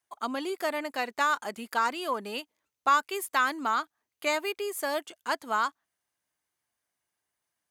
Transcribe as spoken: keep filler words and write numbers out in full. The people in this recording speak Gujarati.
અમલીકરણ કરતા અધિકારીઓને પાકિસ્તાનમાં કેવિટી સર્ચ અથવા